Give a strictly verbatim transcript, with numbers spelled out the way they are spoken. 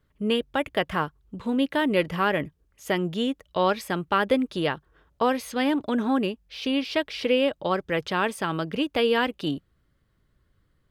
ने पटकथा, भूमिका निर्धारण, संगीत और संपादन किया और स्वयं उन्होंने शीर्षक श्रेय और प्रचार सामग्री तैयार की।